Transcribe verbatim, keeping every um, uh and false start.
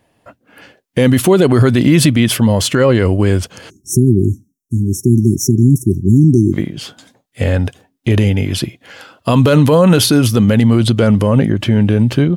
And before that, we heard the Easy Beats from Australia with Sorry, and we started that set off with Rain Babies and It Ain't Easy. I'm Ben Vaughn. This is the Many Moods of Ben Vaughn that you're tuned into.